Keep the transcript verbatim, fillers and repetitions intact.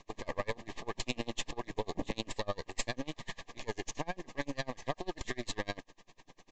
with our Ryobi fourteen inch forty volt James file extending, because it's time to bring down a couple of the jigs around